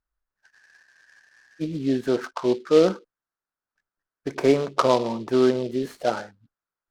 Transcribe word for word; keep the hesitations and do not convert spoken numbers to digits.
The use of copper became common during this time.